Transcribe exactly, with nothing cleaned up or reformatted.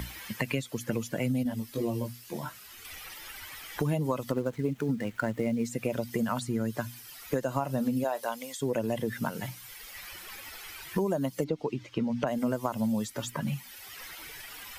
että keskustelusta ei meinannut tulla loppua. Puheenvuorot olivat hyvin tunteikkaita ja niissä kerrottiin asioita, joita harvemmin jaetaan niin suurelle ryhmälle. Luulen, että joku itki, mutta en ole varma muistostani.